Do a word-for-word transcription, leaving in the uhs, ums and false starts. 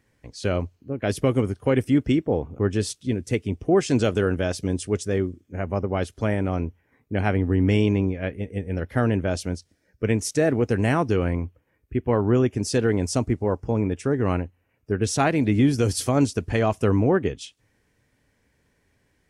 So look, I've spoken with quite a few people who are just, you know, taking portions of their investments, which they have otherwise planned on, you know, having remaining uh, in, in their current investments. But instead, what they're now doing, people are really considering, and some people are pulling the trigger on it, they're deciding to use those funds to pay off their mortgage.